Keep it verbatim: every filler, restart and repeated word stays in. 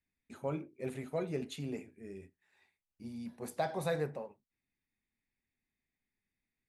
frijol, el frijol y el chile. eh, y pues tacos hay de todo.